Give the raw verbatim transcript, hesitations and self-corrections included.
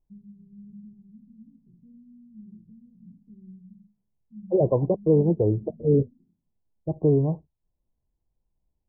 Đó là cũng chắc riêng đó chị, chắc riêng, chắc riêng á.